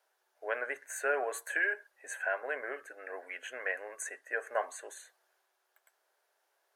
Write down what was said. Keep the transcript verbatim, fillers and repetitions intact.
When Witzøe was two, his family moved to the Norwegian mainland city of Namsos.